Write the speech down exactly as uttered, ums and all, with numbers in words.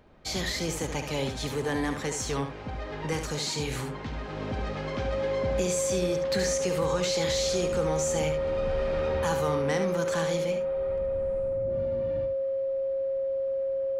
Cherchez cet accueil qui vous donne l'impression d'être chez vous. Et si tout ce que vous recherchiez commençait avant même votre arrivée ?